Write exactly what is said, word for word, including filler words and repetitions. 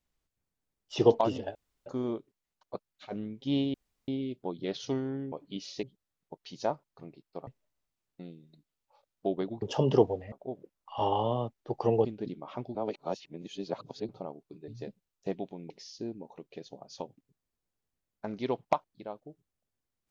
직업 아니, 기자요? 그 어, 단기 뭐 예술 뭐 이색 뭐 비자 그런 게 있더라. 음, 뭐 그건 처음 들어보네. 외국인하고 아, 또 그런 것, 한국인들이 막 한국 나와가 지면 뉴스에서 학업 센터라고 근데 이제 대부분 믹스 뭐 그렇게 해서 와서 단기로 빡 일하고